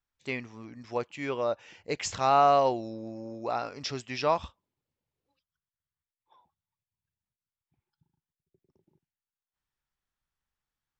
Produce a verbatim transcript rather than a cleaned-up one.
C'était une, vo- une voiture euh, extra ou euh, une chose du genre?